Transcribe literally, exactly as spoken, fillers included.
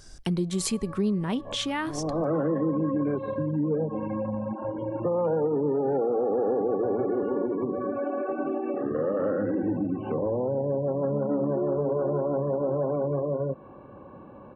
And did you see the Green Knight, she asked.